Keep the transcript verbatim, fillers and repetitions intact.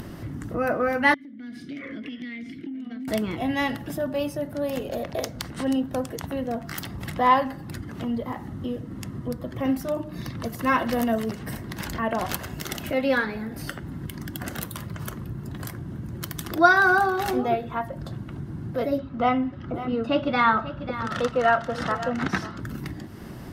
We're, we're about to bust it. Okay, guys, we're busting it. And then, so basically, it, it, when you poke it through the bag and you with the pencil, it's not gonna leak at all. Show the audience. Whoa! And there you have it. But they, then, if then you take it out, take it out. Take it out. This happens.